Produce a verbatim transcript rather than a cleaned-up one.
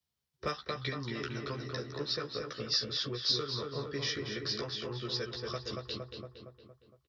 Park Geun-hye, la candidate conservatrice, souhaite seulement empêcher l'extension de cette pratique.